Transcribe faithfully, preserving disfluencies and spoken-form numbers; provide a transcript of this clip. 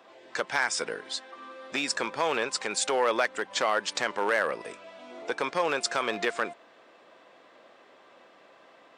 Capacitors. These components can store electric charge temporarily. The components come in different